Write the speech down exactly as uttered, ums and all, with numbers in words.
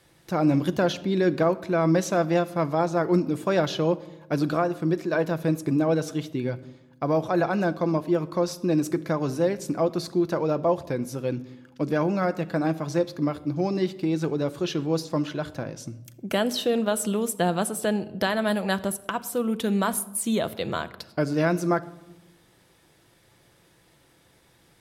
Unter anderem Ritterspiele, Gaukler, Messerwerfer, Wahrsager und eine Feuershow. Also gerade für Mittelalterfans genau das Richtige. Aber auch alle anderen kommen auf ihre Kosten, denn es gibt Karussells, einen Autoscooter oder Bauchtänzerin. Und wer Hunger hat, der kann einfach selbstgemachten Honig, Käse oder frische Wurst vom Schlachter essen. Ganz schön was los da. Was ist denn deiner Meinung nach das absolute Must-See auf dem Markt? Also der Hansemarkt